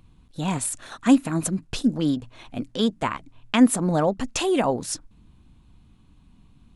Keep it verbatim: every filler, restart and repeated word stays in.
Yes, I found some pigweed and ate that, and some little potatoes.